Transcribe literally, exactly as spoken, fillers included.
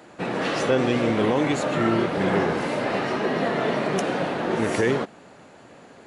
Standing in the longest queue in the world. Okay.